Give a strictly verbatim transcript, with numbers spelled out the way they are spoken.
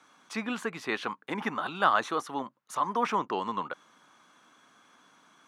ചികിത്സയ്ക്ക് ശേഷം എനിക്ക് നല്ല ആശ്വാസവും സന്തോഷവും തോന്നുന്നുണ്ട്.